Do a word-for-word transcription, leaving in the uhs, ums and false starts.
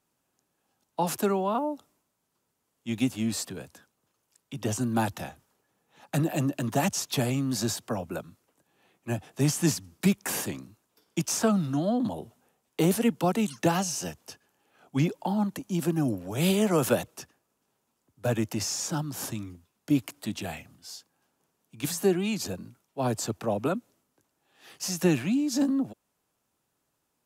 After a while, you get used to it. It doesn't matter. And, and, and that's James's problem. You know, there's this big thing. It's so normal. Everybody does it. We aren't even aware of it. But it is something big to James. He gives the reason why it's a problem. He says the reason